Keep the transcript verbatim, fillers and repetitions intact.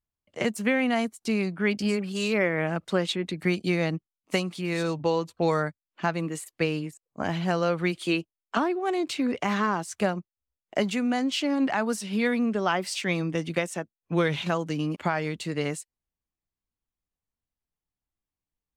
It's very nice to greet you here. A pleasure to greet you. And thank you both for having this space. Uh, hello, Ricky. I wanted to ask, um, as you mentioned, I was hearing the live stream that you guys had, were holding prior to this.